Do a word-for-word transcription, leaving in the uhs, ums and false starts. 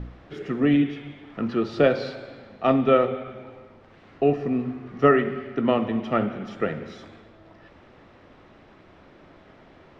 To read and to assess under often very demanding time constraints.